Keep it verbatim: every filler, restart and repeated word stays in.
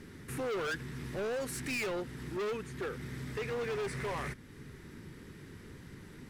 Ford all-steel Roadster. Take a look at this car.